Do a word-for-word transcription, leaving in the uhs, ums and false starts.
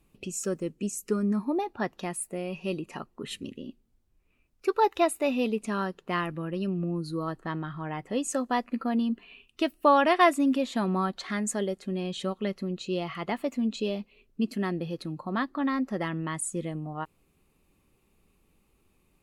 اپیزود بیست و نه پادکست هلی تاک گوش میدین. تو پادکست هلی تاک درباره موضوعات و مهارت‌هایی صحبت میکنیم که فارغ از اینکه شما چند سالتونه، شغلتون چیه، هدفتون چیه، میتونن بهتون کمک کنن تا در مسیر موفق